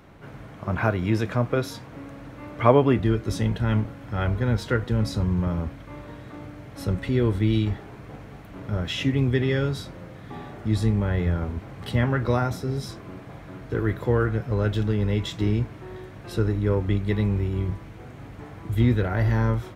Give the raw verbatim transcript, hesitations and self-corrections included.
on how to use a compass. Probably do at the same time. I'm gonna start doing some uh, some P O V uh, shooting videos using my um, camera glasses that record allegedly in H D, so that you'll be getting the view that I have